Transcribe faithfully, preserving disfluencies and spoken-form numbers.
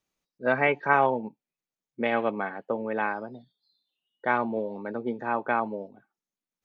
แล้วให้ข้าวแมวกับหมาตรงเวลาเปล่าเนี่ยเก้าโมงมันต้องกินข้าวเก้าโมงอะ